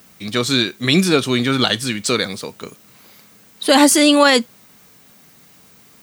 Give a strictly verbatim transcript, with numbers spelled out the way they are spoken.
就是名字的雏形就是来自于这两首歌。所以它是因为